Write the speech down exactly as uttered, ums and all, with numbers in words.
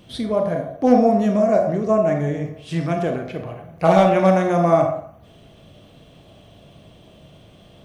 စီးပွားထက်ပုံပုံမြင်မာတဲ့အမျိုးသားနိုင်ငံရေးရည်မှန်းချက်လည်းဖြစ်ပါတယ်ဒါဟာမြန်မာနိုင်ငံမှာ